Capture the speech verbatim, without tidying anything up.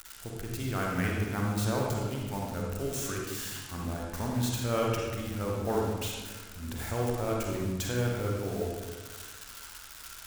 For pity I made the damsel to leap on her palfrey, and I promised her to be her warrant, and to help her to inter her gore.